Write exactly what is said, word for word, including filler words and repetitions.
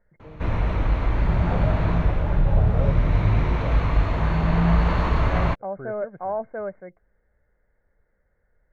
Also, also a